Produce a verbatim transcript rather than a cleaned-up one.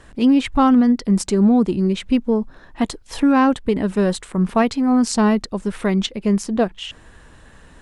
The English Parliament, and still more the English people, had throughout been averse from fighting on the side of the French against the Dutch.